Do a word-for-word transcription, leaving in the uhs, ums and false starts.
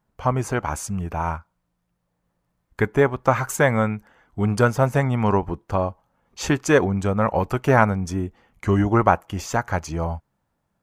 퍼밋을 받습니다. 그때부터 학생은 운전 선생님으로부터 실제 운전을 어떻게 하는지 교육을 받기 시작하지요.